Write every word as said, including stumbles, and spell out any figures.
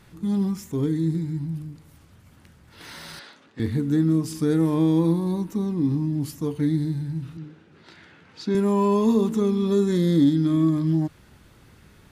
ونستعين اهدنا الصراط المستقيم صراط الذين